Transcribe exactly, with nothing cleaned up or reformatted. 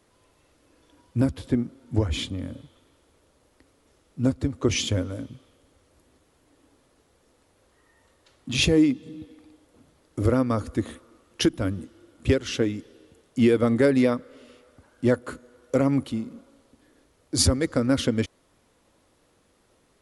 Nad tym właśnie, nad tym Kościele. Dzisiaj w ramach tych czytań pierwszej i Ewangelia, jak ramki, zamyka nasze myślenie.